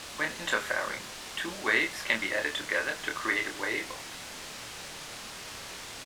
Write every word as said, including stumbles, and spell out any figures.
When interfering, two waves can be added together to create a wave of